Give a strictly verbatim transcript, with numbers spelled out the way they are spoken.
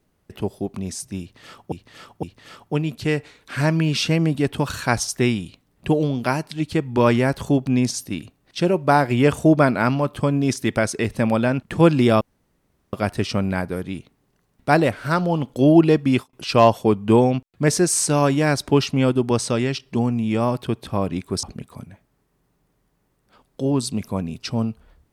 تو خوب نیستی، اونی که همیشه میگه تو خسته ای، تو اونقدری که باید خوب نیستی. چرا بقیه خوبن اما تو نیستی؟ پس احتمالاً تو لیاقتشون نداری. بله، همون غول بی شاخ و دم مثل سایه از پشت میاد و با سایش دنیا تو تاریک و سیاه میکنه. قوز میکنی چون